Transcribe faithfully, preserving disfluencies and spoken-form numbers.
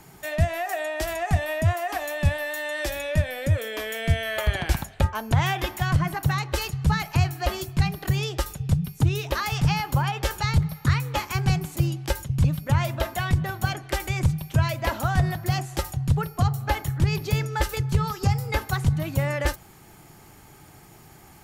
America has a package for every country. C I A, World Bank and M N C. If bribe don't work, destroy the whole place. Put puppet regime with you in first year.